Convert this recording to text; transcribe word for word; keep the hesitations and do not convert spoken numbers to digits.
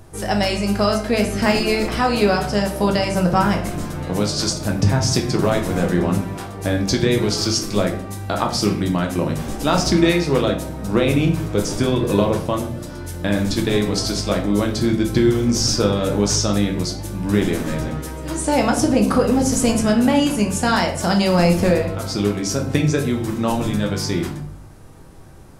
It's an amazing cause. Chris, how are you, how are you after four days on the bike? It was just fantastic to ride with everyone, and today was just like absolutely mind-blowing. Last two days were like rainy, but still a lot of fun, and today was just like we went to the dunes, uh, it was sunny, it was really amazing. I was going to say, it must have been cool. You must have seen some amazing sights on your way through. Absolutely, some things that you would normally never see.